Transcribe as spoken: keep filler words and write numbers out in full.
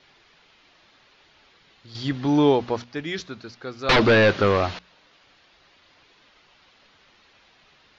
Ебло, повтори, что ты сказал до этого.